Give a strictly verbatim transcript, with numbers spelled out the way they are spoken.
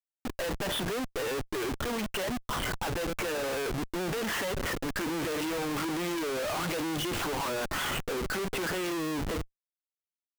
euh, passionné euh, ce week-end avec euh, une belle fête que nous avions voulu euh, organiser pour euh, clôturer